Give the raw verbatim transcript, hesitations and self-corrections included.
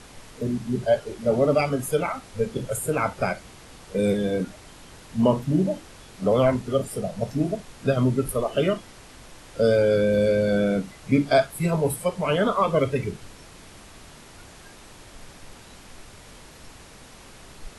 يبقى لو انا بعمل سلعه بتبقى السلعه بتاعتي مطلوبه، لو انا بعمل تجاره سلعه مطلوبه لها مده صلاحيه، بيبقى فيها مواصفات معينه اقدر اتاجر.